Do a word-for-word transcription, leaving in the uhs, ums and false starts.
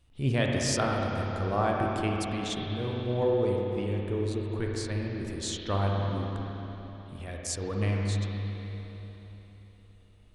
He had decided that Calliope Catesby should no more wake the echoes of quicksand with his strident whoop. He had so announced.